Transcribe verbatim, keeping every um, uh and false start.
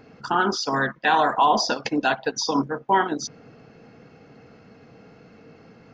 consort, Deller also conducted some performances.